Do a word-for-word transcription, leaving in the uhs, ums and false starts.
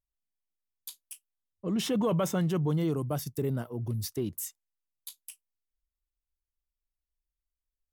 Olusegun Obasanjo bụ onye Yoruba sitere na Ogun steeti.